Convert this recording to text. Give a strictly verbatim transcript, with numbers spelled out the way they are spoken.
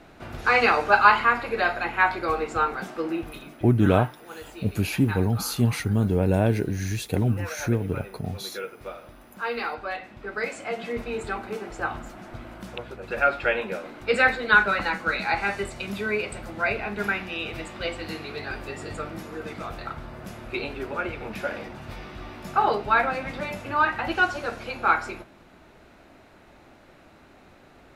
I know, but I have to get up and I have to go on these long runs. Believe me. Au-delà, on peut suivre l'ancien chemin de halage jusqu'à l'embouchure de la Cance. I know, but the race entry fees don't pay themselves. So how's training going? It's actually not going that great. I have this injury. It's like right under my knee in this place I didn't even know existed, so I'm really bummed out. If you're injured, why do you even train? Oh, why do I even train? You know what? I think I'll take up kickboxing.